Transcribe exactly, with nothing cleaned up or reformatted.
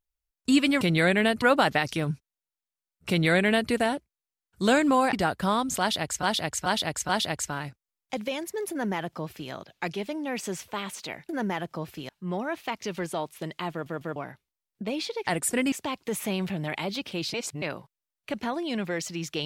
Even your Can Your Internet robot vacuum. Can your internet do that? Learn more at com slash x slash x slash x slash x5. Advancements in the medical field are giving nurses faster in the medical field more effective results than ever before. They should at Xfinity expect the same from their education. New. Capella University's game